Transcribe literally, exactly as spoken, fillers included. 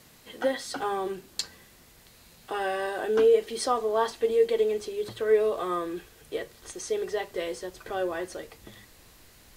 this. Um, uh, I mean, if you saw the last video getting into U tutorial, um, yeah, it's the same exact day, so that's probably why it's like